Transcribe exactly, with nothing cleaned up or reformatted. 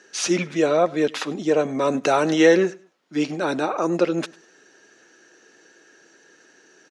Silvia wird von ihrem Mann Daniel wegen einer anderen